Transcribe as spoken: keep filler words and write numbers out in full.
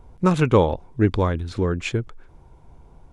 "Not at all," replied his lordship.